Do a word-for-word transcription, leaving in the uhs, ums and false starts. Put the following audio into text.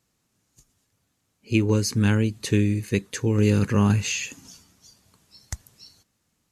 He was married to Victoria Reich.